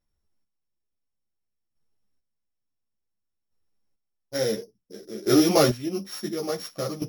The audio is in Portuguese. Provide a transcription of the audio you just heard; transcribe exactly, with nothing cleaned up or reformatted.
É, eu imagino que seria mais caro do